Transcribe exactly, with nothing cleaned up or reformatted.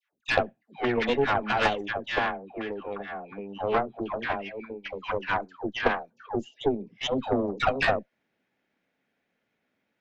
ครับกูไม่ได้ทำอะไรสักอย่างกูเลยโทรมาหามึงเพราะว่ากูต้องการให้มึงเป็นคนทำทุกอย่างทุกสิ่งให้กูตั้งแต่